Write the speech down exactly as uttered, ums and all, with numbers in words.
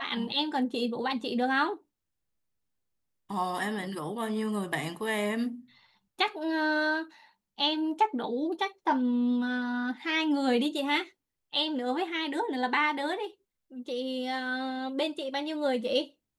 Bạn em cần chị rủ bạn chị được không? Ờ, em định rủ bao nhiêu người bạn của em? Chắc ờ, em chắc đủ chắc tầm ờ, hai người đi chị ha. Em nữa với hai đứa nữa là ba đứa đi. Chị ờ, bên chị bao nhiêu người chị?